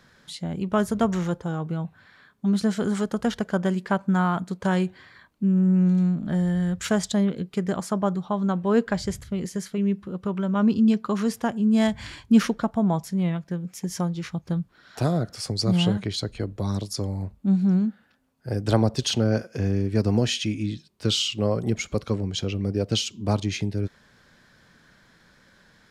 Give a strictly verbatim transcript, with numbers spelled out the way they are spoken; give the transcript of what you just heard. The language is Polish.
się i bardzo dobrze, że to robią. Bo myślę, że, że to też taka delikatna tutaj mm, y, przestrzeń, kiedy osoba duchowna boryka się z twoi, ze swoimi problemami i nie korzysta i nie, nie szuka pomocy. Nie wiem, jak ty, ty sądzisz o tym. Tak, to są zawsze nie? jakieś takie bardzo mhm. dramatyczne wiadomości i też no, nieprzypadkowo myślę, że media też bardziej się interesują